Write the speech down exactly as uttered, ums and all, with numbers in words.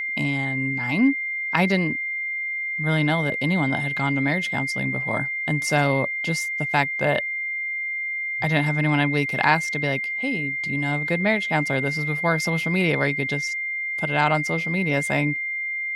nine. I didn't really know that anyone that had gone to marriage counseling before. And so just the fact that I didn't have anyone we could ask to be like, hey, do you know of a good marriage counselor? This was before social media where you could just put it out on social media saying,